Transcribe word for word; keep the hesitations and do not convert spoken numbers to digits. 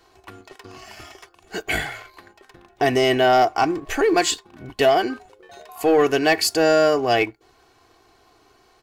And then, uh, I'm pretty much done for the next, uh, like,